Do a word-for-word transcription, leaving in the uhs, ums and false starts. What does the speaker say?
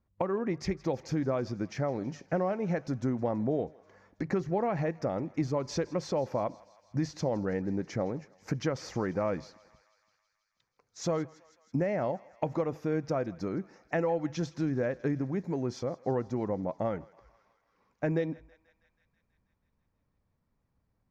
I'd already ticked off two days of the challenge and I only had to do one more, because what I had done is I'd set myself up, this time round in the challenge, for just three days. So now I've got a third day to do, and I would just do that either with Melissa or I'd do it on my own. And then